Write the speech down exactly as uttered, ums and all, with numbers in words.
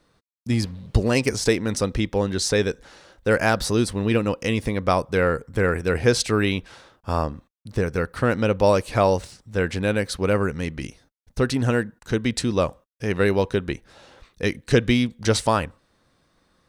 these blanket statements on people and just say that they're absolutes when we don't know anything about their their their history, um, their their current metabolic health, their genetics, whatever it may be. thirteen hundred could be too low. It very well could be. It could be just fine.